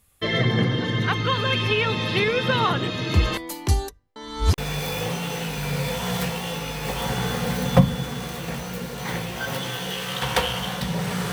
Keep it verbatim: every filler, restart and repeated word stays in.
I've got like heel shoes on.